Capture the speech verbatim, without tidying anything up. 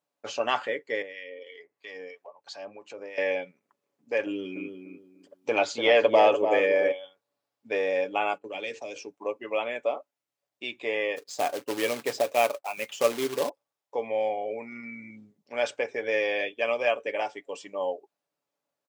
personaje que, que, bueno, que sabe mucho de, del, de las hierbas o de, de la naturaleza de su propio planeta, y que tuvieron que sacar anexo al libro como un, una especie de, ya no de arte gráfico, sino